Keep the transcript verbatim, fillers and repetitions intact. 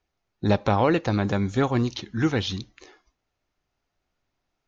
La parole est à Madame Véronique Louwagie.